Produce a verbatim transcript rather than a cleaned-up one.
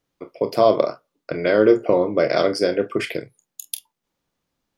Poltava, a narrative poem by Alexander Pushkin.